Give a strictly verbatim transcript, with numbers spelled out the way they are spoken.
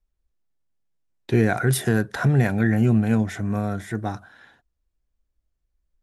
对呀，而且他们两个人又没有什么，是吧？